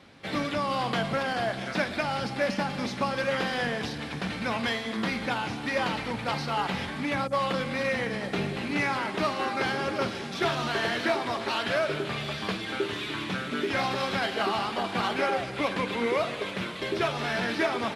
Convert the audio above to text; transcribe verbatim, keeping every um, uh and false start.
Tú no me presentaste a tus padres, no me invitaste a tu casa, ni a dormir, ni a comer. Yo no me llamo Javier, yo no me llamo Javier, yo no me llamo